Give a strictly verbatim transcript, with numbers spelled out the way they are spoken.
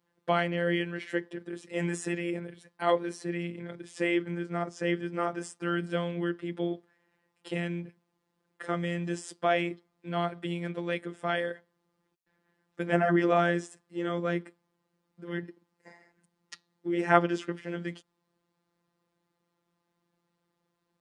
binary and restrictive. There's in the city and there's out of the city. You know, there's safe and there's not safe. There's not this third zone where people can come in despite not being in the lake of fire. But then I realized, you know, like, we have a description of the